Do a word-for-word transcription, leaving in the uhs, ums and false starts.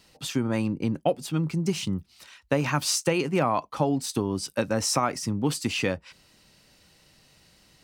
remain in optimum condition, they have state-of-the-art cold stores at their sites in Worcestershire.